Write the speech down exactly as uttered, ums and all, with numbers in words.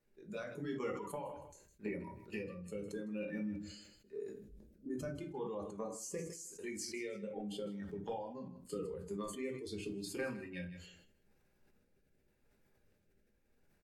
Där kommer vi börja på kvalet redan, redan för att jag menar, en, med tanke på då att det var sex registrerade omkörningar på banan förra året, det var fler positionsförändringar.